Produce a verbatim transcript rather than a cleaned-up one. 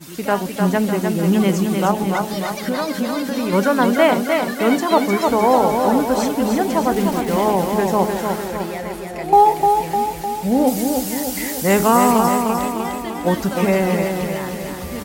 기도 하고 긴장되고 예민해지기도 하고 막 그런 기분들이 여전한데 연차가 벌써 어느덧 십이 년 차가 된 거죠. 그래서 어? 어? 어? 내가 어떻게